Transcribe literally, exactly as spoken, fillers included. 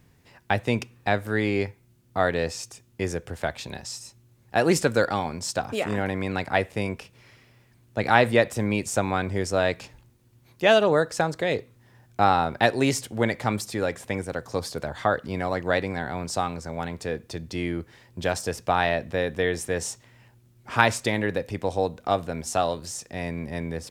I think every artist is a perfectionist, at least of their own stuff. Yeah. You know what I mean? Like, I think, like, I've yet to meet someone who's like, yeah, that'll work. Sounds great. Um, at least when it comes to like things that are close to their heart, you know, like writing their own songs and wanting to to do justice by it. The, there's this high standard that people hold of themselves in, in this